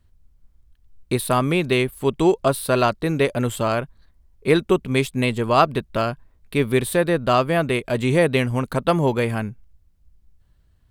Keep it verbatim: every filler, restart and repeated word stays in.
ਇਸਾਮੀ ਦੇ ਫੁਤੂਹ ਅਸ ਸਲਾਤਿਨ ਦੇ ਅਨੁਸਾਰ, ਇਲਤੁਤਮਿਸ਼ ਨੇ ਜਵਾਬ ਦਿੱਤਾ ਕਿ ਵਿਰਸੇ ਦੇ ਦਾਅਵਿਆਂ ਦੇ ਅਜਿਹੇ ਦਿਨ ਹੁਣ ਖ਼ਤਮ ਹੋ ਗਏ ਹਨ।